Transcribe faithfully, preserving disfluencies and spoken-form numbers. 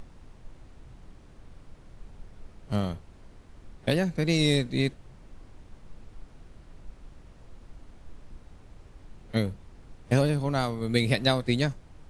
Ờ. Đấy nhá, thế thì, thì... Ừ. Thế thôi, hôm nào mình hẹn nhau tí nhá.